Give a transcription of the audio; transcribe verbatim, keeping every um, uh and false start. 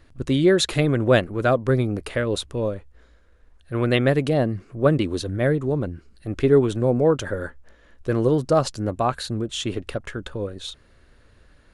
But the years came and went without bringing the careless boy. And when they met again, Wendy was a married woman, and Peter was no more to her than a little dust in the box in which she had kept her toys.